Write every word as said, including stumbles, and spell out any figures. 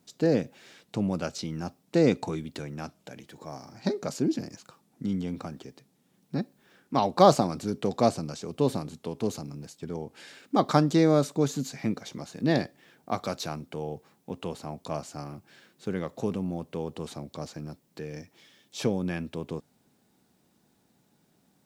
して友達になって恋人になったりとか変化するじゃないですか、人間関係ってね。まあお母さんはずっとお母さんだし、お父さんはずっとお父さんなんですけど、まあ関係は少しずつ変化しますよね。赤ちゃんとお父さんお母さん、それが子供とお父さんお母さんになって、少年とお父さん